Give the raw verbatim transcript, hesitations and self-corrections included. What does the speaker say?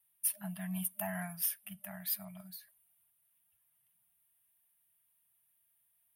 underneath Darrell's guitar solos.